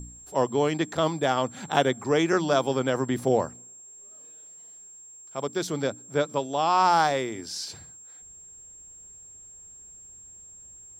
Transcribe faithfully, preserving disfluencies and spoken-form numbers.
are going to come down at a greater level than ever before. How about this one? The, the, the lies.